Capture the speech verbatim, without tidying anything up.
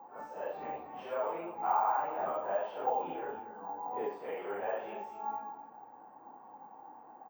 Says to me, Joey, I am a vegetable eater. His favorite veggies?